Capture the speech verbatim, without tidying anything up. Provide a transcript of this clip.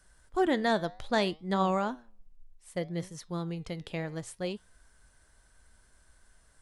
"Put another plate, Nora," said Missus Wilmington carelessly.